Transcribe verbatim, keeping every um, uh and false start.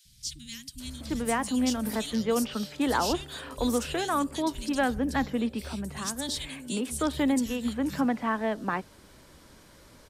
Bewertungen und Rezensionen schon viel aus. Umso schöner und positiver sind natürlich die Kommentare. Nicht so schön hingegen sind Kommentare meist